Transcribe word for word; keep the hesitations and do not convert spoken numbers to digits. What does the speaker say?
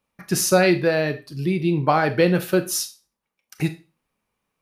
to say that leading by benefits, it